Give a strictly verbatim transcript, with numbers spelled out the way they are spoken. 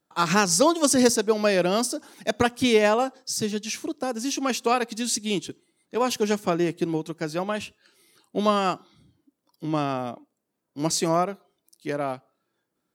A razão de você receber uma herança é para que ela seja desfrutada. Existe uma história que diz o seguinte, eu acho que eu já falei aqui numa outra ocasião, mas uma, uma, uma senhora que era